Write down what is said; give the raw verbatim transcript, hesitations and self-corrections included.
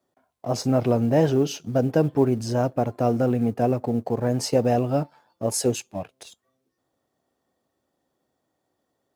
Els neerlandesos van temporitzar per tal de limitar la concurrència belga als seus ports.